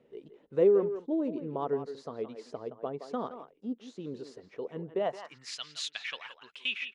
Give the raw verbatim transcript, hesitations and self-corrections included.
They are employed in modern society side by side. Each seems essential and best in some special application.